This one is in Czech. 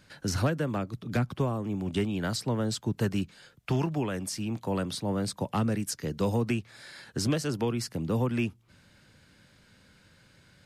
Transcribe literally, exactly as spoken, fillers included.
Vzhledem k aktuálnímu dění na Slovensku, tedy turbulencím kolem slovensko-americké dohody, sme sa s Boriskem dohodli,